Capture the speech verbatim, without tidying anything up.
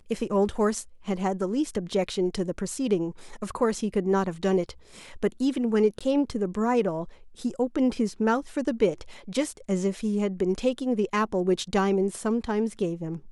If the old horse had had the least objection to the proceeding, of course he could not have done it. But even when it came to the bridle, he opened his mouth for the bit, just as if he had been taking the apple which Diamond sometimes gave him.